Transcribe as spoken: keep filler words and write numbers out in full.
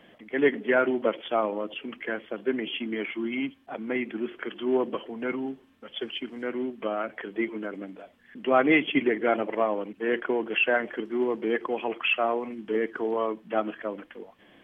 گەلێک دیار و بەرچاوە چونکە سەردەمێکی مێژووی ئەمەی دروست کردووە بە هونەر و بە چەمچی هونەر و بە کردەی هونەرمەندان. دوانەیەکی لێکدانە بڕاون، بەیەکەوە گەشایان کردووە، بەیەکەوە هەڵقشاون، بەیەکەوە دامرکاونەتەوە.